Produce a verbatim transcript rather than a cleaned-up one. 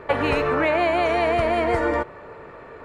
He grinned.